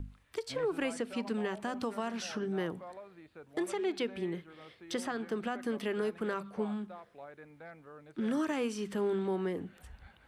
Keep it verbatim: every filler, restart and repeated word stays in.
De ce nu vrei să fii dumneata tovarășul meu? Înțelege bine ce s-a întâmplat între noi până acum. Nora ezită un moment.